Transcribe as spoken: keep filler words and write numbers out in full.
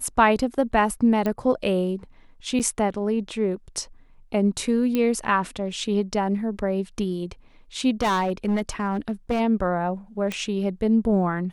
spite of the best medical aid, she steadily drooped, and two years after she had done her brave deed, she died in the town of Bamborough, where she had been born.